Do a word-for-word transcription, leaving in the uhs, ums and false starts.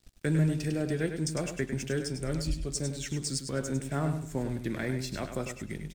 Wenn man die Teller direkt ins Waschbecken stellt, sind neunzig Prozent des Schmutzes bereits entfernt, bevor man mit dem eigentlichen Abwasch beginnt.